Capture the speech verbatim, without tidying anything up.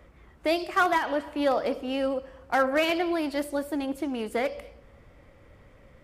Think how that would feel if you are randomly just listening to music